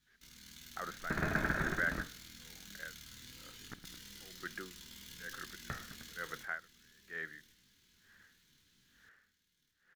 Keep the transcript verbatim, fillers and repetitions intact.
I would just like to get back as uh, overdue, extra producer, whatever title it gave you.